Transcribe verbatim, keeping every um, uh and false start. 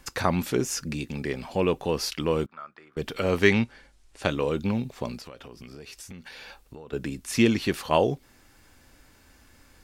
Kampfes gegen den Holocaust-Leugner David Irving, Verleugnung von zweitausendsechzehn, wurde die zierliche Frau